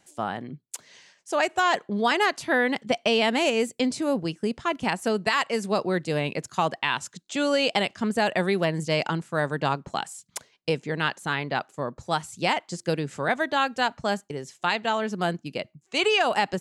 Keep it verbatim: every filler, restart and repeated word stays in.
fun. So I thought, why not turn the A M As into a weekly podcast? So that is what we're doing. It's called Ask Julie, and it comes out every Wednesday on Forever Dog Plus. If you're not signed up for Plus yet, just go to forever dog dot plus. It is five dollars a month. You get video episodes